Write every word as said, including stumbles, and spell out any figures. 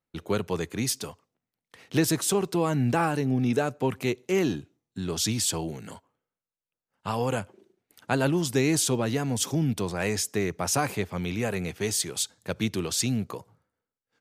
el cuerpo de Cristo. Les exhorto a andar en unidad porque Él los hizo uno. Ahora, a la luz de eso, vayamos juntos a este pasaje familiar en Efesios, capítulo cinco.